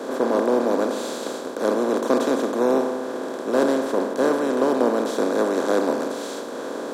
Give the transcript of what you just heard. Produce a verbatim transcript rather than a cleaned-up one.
from our low moments, and we will continue to grow, learning from every low moments and every high moments.